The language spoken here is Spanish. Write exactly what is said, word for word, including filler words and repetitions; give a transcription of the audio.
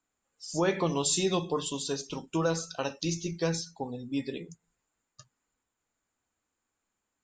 Fue conocido por sus estructuras artísticas con el vidrio.